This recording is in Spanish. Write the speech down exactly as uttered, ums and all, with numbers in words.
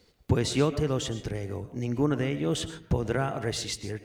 Pues yo te los entrego, ninguno de ellos podrá resistirte.